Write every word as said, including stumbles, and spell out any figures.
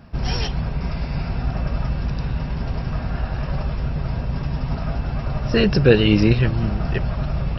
See, it's a bit easy.